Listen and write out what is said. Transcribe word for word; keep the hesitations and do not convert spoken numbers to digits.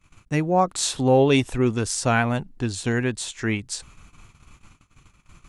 They walked slowly through the silent, deserted streets.